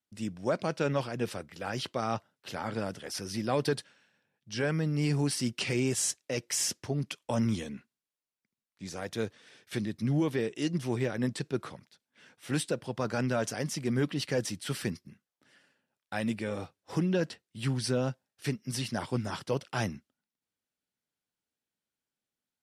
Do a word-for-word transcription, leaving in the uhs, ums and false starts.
Deep Web hat dann noch eine vergleichbar klare Adresse. Sie lautet germany hussicase x punkt onion. Die Seite findet nur, wer irgendwoher einen Tipp bekommt. Flüsterpropaganda als einzige Möglichkeit, sie zu finden. Einige hundert User finden sich nach und nach dort ein.